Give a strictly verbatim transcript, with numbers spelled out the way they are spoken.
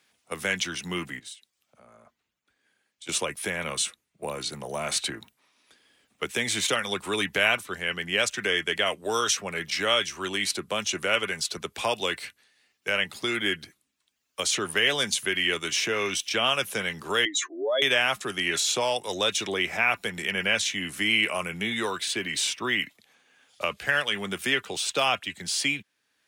Avengers movies, uh, just like Thanos was in the last two. But things are starting to look really bad for him. And yesterday they got worse when a judge released a bunch of evidence to the public that included a surveillance video that shows Jonathan and Grace right after the assault allegedly happened in an S U V on a New York City street. Apparently, when the vehicle stopped, you can see